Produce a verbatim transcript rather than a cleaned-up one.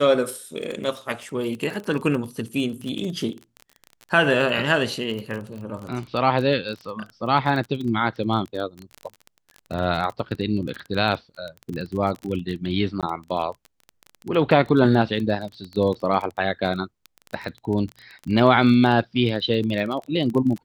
نسولف، نضحك شوي كذا حتى لو كنا مختلفين في أي شيء. هذا يعني هذا الشيء حلو في الهرافات. صراحة دي صراحة أنا أتفق معاه تمام في هذا النقطة. أعتقد إنه الاختلاف في الأذواق هو اللي يميزنا عن بعض، ولو كان كل الناس عندها نفس الذوق صراحة الحياة كانت حتكون نوعا ما فيها شيء من، ما خلينا نقول